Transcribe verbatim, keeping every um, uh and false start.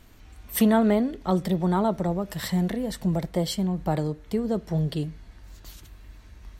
Finalment, el tribunal aprova que Henry es converteixi en el pare adoptiu de Punky.